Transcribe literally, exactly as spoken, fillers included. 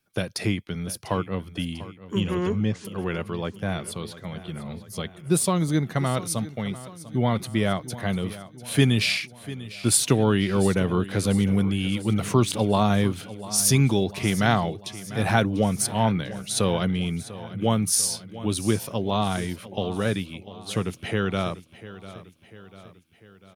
that tape and this part of the, you know, the myth or whatever like that. So it's kind of like, you know, it's like this song is going to come out at some point. You want it to be out to kind of finish the story or whatever. Because I mean, when the when the first Alive single came out, it had Once on there. So I mean, Once was with Alive already, sort of paired up.